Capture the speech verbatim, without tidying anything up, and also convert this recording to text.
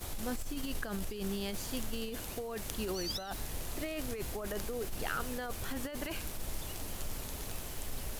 ꯃꯁꯤꯒꯤ ꯀꯝꯄꯦꯅꯤ ꯑꯁꯤꯒꯤ ꯐꯣꯔꯗꯀꯤ ꯑꯣꯏꯕ ꯇ꯭ꯔꯦꯛ ꯔꯦꯀꯣꯔꯗ ꯑꯗꯨ ꯌꯥꯝꯅ ꯐꯖꯗ꯭ꯔꯦ꯫